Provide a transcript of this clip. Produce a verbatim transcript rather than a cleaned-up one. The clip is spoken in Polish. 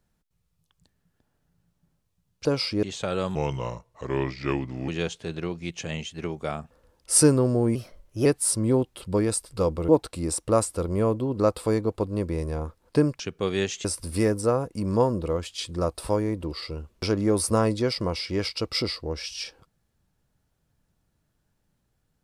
Też jest Salomona, rozdział dwudziesty drugi, część druga. Synu mój, jedz miód, bo jest dobry. Słodki jest plaster miodu dla twojego podniebienia. Tym przypowieść jest wiedza i mądrość dla twojej duszy. Jeżeli ją znajdziesz, masz jeszcze przyszłość.